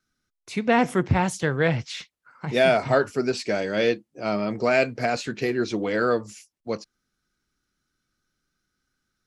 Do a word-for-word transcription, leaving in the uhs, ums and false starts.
Too bad for Pastor Rich. Yeah, heart for this guy, right? Um, I'm glad Pastor Tater's aware of what's